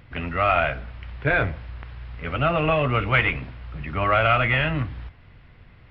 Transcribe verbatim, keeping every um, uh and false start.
You can drive. Ten. If another load was waiting, could you go right out again?